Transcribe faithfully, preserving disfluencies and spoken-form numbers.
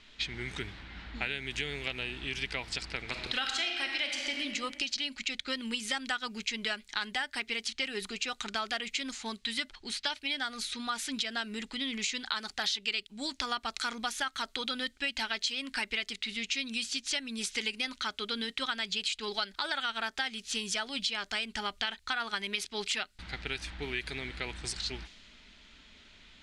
мүмкүн. Ал эми жөн гана юридикалык жактарын каттырып. Туракчай кооперативтердин жоопкерчилигин күчөткөн мыйзам дагы күчүндө. Анда кооперативтер өзгөчө кырдаалдар үчүн фонд түзүп, устав менен анын суммасын жана мүлкүнүн үлүшүн аныкташы керек. Бул талап аткарылбаса, каттоодон өтпөй тага чейин кооператив түзүү үчүн Юстиция министрлигинен каттоодон өтүү гана жетиштүү болгон. Аларга карата лицензиялуу же атайын талаптар каралган эмес болчу. Кооператив бул экономикалык кызыкчылык